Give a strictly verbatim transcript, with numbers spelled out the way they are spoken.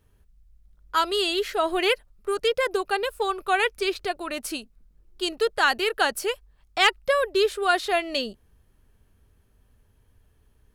আমি এই শহরের প্রতিটা দোকানে ফোন করার চেষ্টা করেছি কিন্তু তাদের কাছে একটাও ডিশওয়াশার নেই।